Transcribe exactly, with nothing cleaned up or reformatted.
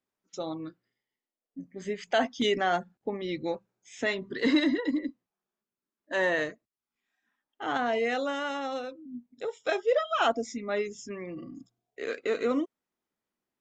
Zona. Inclusive tá aqui na comigo sempre. É. Ah, ela eu é vira-lata assim, mas hum, eu, eu, eu não